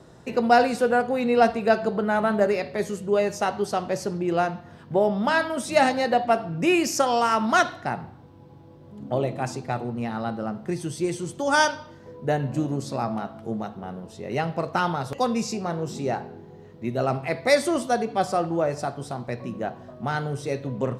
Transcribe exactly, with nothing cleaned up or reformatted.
Kembali saudaraku, inilah tiga kebenaran dari Efesus dua ayat satu sampai sembilan. Bahwa manusia hanya dapat diselamatkan oleh kasih karunia Allah dalam Kristus Yesus Tuhan dan Juru Selamat umat manusia. Yang pertama, kondisi manusia. Di dalam Efesus tadi pasal dua ayat satu sampai tiga. Manusia itu ber